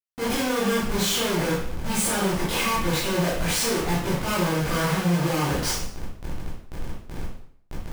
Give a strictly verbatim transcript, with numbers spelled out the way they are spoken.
Looking over his shoulder, he saw that the captors gave up pursuit after following for a hundred yards.